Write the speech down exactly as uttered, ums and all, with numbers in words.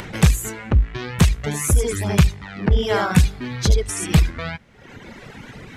This is like neon gypsy.